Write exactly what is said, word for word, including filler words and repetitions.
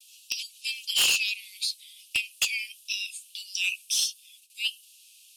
Open the shutters and turn off the lights.